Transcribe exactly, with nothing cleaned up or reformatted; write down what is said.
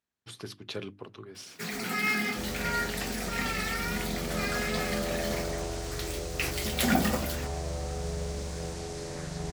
gusta escuchar el portugués.